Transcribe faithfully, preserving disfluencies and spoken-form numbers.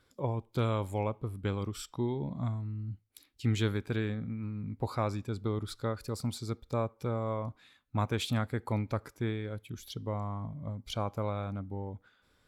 od voleb v Bělorusku. Tím, že vy tedy pocházíte z Běloruska, chtěl jsem se zeptat, máte ještě nějaké kontakty, ať už třeba přátelé nebo